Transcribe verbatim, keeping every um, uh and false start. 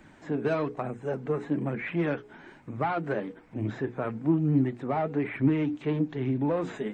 Welt, als er das im Mashiach Wade, und sie verbunden mit Wade, Schmäh, kämte Hilose,